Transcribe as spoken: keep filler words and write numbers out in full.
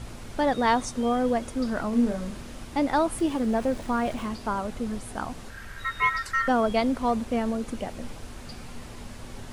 But at last Laura went to her own room, and Elsie had another quiet half hour to herself. Belle again called the family together.